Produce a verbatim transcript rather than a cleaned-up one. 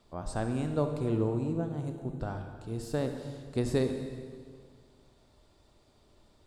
sabiendo que lo iban a ejecutar, que ese, que ese